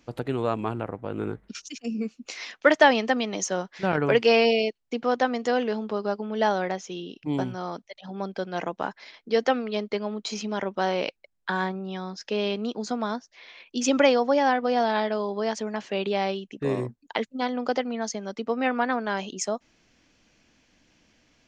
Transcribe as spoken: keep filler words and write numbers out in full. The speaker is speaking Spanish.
hasta que no da más la ropa, ¿entendés? Pero está bien también eso, Claro. porque tipo también te volvés un poco acumulador así Mm, cuando tenés un montón de ropa. Yo también tengo muchísima ropa de años que ni uso más y siempre digo voy a dar, voy a dar o voy a hacer una feria y tipo sí. al final nunca termino haciendo. Tipo mi hermana una vez hizo